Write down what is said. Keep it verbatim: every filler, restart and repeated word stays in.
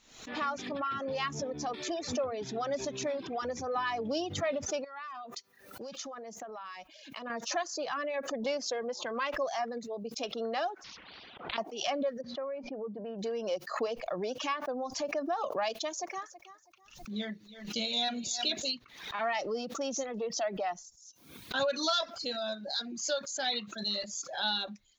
House, come on, we asked them to tell two stories. One is the truth, one is a lie. We try to figure out which one is the lie. And our trusty on-air producer, Mister Michael Evans, will be taking notes. At the end of the stories, he will be doing a quick recap, and we'll take a vote. Right, Jessica? You're, you're damn Skippy. All right, will you please introduce our guests? I would love to. I'm, I'm so excited for this. Um,